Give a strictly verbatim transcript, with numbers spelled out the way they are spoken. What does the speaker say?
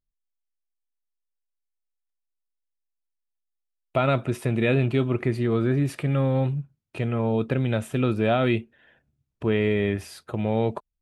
Pana, pues tendría sentido porque si vos decís que no, que no terminaste los de Abby, pues, ¿cómo?